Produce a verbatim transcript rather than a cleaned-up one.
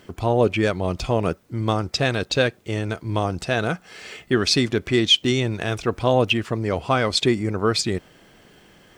Anthropology at Montana, Montana Tech in Montana. He received a P H D in anthropology from the Ohio State University.